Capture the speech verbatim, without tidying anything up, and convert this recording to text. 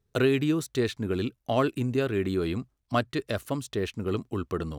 Radio സ്റ്റേഷനുകളിൽ all India റേഡിയോയും മറ്റ് എഫ്എം സ്റ്റേഷനുകളും ഉൾപ്പെടുന്നു.